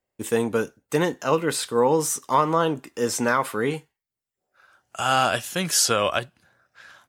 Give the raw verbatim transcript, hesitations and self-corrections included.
thing, but didn't Elder Scrolls Online is now free? Uh, I think so. I